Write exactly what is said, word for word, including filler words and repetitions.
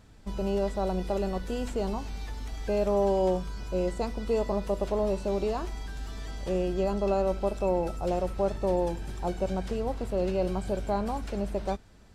Hemos tenido esa lamentable noticia, ¿no? Pero eh, se han cumplido con los protocolos de seguridad, eh, llegando al aeropuerto, al aeropuerto alternativo, que sería el más cercano, que en este caso